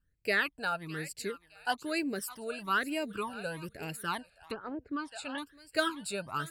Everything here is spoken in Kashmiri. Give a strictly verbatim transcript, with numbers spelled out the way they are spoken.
کیٹ ناوِ منٛز چھِ اکوے مستوٗل واریاہ برٛونٛہہ لٲوِتھ آسان تہٕ اتھ منٛز چھُنہٕ کانٛہہ جِب آسان۔